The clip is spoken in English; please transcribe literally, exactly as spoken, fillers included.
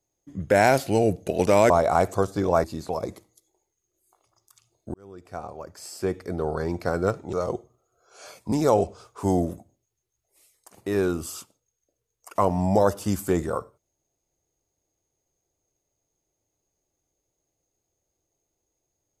Bass, little bulldog. I, I personally like, he's like really kind of like sick in the rain kind of, you know. Neil, who is a marquee figure.